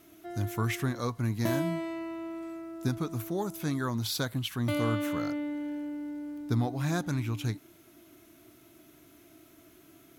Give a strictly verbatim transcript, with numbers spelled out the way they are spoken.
Then first string open again. Then put the fourth finger on the second string third fret. Then what will happen is you'll take